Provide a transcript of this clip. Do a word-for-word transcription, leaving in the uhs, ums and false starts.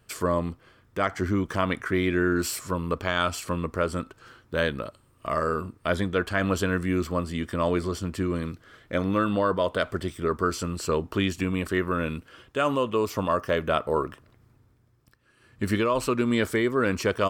from Doctor Who comic creators from the past, from the present, that are, I think they're timeless interviews, ones that you can always listen to and, and learn more about that particular person. So please do me a favor and download those from archive dot org. If you could also do me a favor and check out